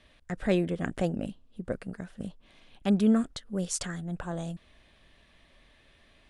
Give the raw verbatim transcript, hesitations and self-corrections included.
"I pray you do not thank me," he broke in gruffly, "and do not waste time in parleying."